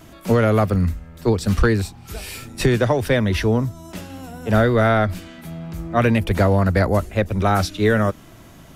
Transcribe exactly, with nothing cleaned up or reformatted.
All our love and thoughts and prayers to the whole family, Sean. You know, uh, I didn't have to go on about what happened last year, and I